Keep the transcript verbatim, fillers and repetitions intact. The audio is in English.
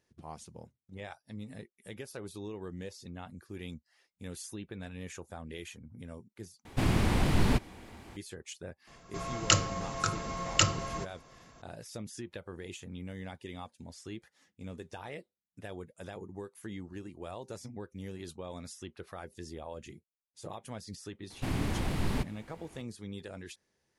possible. Yeah. I mean, I, I guess I was a little remiss in not including, you know, sleep in that initial foundation, you know, because research that if you are not sleeping properly, if you have uh, some sleep deprivation, you know, you're not getting optimal sleep, you know, the diet that would, that would work for you really well doesn't work nearly as well in a sleep deprived physiology. So optimizing sleep is huge. And a couple things we need to understand.